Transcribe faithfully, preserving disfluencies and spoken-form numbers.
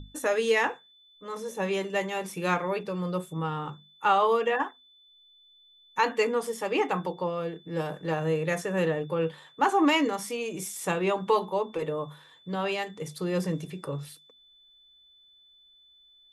sabía, no se sabía el daño del cigarro y todo el mundo fumaba. Ahora, antes no se sabía tampoco la- las desgracias del alcohol. Más o menos sí sabía un poco, pero no habían estudios científicos.